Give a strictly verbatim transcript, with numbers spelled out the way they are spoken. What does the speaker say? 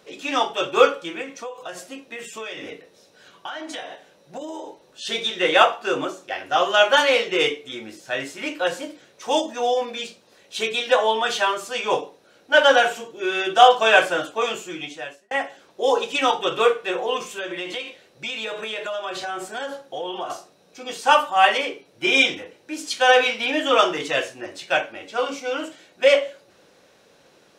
iki nokta dört gibi çok asitik bir su elde ederiz. Ancak bu şekilde yaptığımız, yani dallardan elde ettiğimiz salisilik asit çok yoğun bir şekilde olma şansı yok. Ne kadar su, e, dal koyarsanız koyun suyun içerisine o iki nokta dörtleri oluşturabilecek bir yapıyı yakalama şansınız olmaz. Çünkü saf hali değildir. Biz çıkarabildiğimiz oranda içerisinden çıkartmaya çalışıyoruz ve